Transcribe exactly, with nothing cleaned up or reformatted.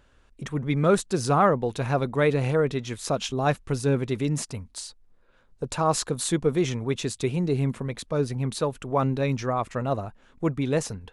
It would be most desirable to have a greater heritage of such life-preservative instincts. The task of supervision, which is to hinder him from exposing himself to one danger after another, would be lessened.